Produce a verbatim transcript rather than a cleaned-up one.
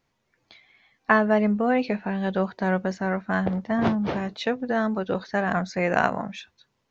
اولین باری که فرق دختر و پسر رو فهمیدم بچه بودم با دختر همسایه دعوام شد